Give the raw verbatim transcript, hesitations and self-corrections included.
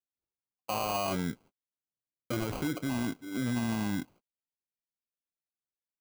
Um, and I think the, the